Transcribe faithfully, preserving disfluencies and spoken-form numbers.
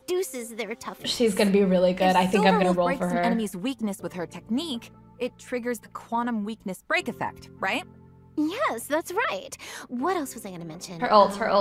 reduces their toughness. She's gonna be really good. If I think Silver I'm gonna roll for her. An enemy's weakness with her technique, it triggers the quantum weakness break effect, right? Yes, that's right. What else was I gonna mention? Her ult, her ult.